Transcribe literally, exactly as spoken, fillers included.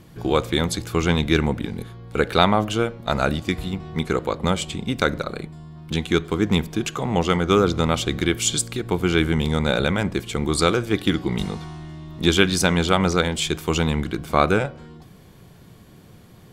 ułatwiających tworzenie gier mobilnych, reklama w grze, analityki, mikropłatności itd. Dzięki odpowiednim wtyczkom możemy dodać do naszej gry wszystkie powyżej wymienione elementy w ciągu zaledwie kilku minut. Jeżeli zamierzamy zająć się tworzeniem gry dwa D,